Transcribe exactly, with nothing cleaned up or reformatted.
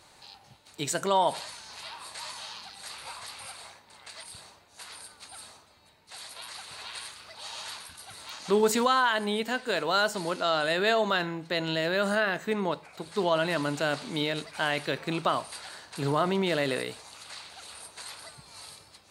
อีกสักรอบดูสิว่าอันนี้ถ้าเกิดว่าสมมติเออเลเวลมันเป็นเลเวลห้าขึ้นหมดทุกตัวแล้วเนี่ยมันจะมีอะไรเกิดขึ้นหรือเปล่าหรือว่าไม่มีอะไรเลย